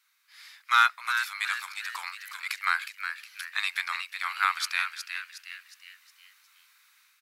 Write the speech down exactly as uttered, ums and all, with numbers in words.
Maar omdat hij vanmiddag nog niet kon, doe ik het maar. En ik ben dan Jan Ravenstein.